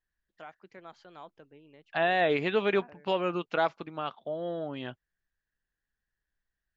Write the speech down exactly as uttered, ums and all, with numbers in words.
tráfico internacional também, né? Tipo, É, e resolveria o cara, problema do tráfico de maconha.